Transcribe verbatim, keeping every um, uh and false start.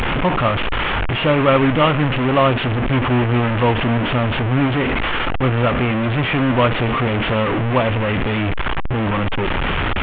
podcast, the show where we dive into the lives of the people who are involved in the science of music, whether that be a musician, writer, creator, whatever they be, we want to talk.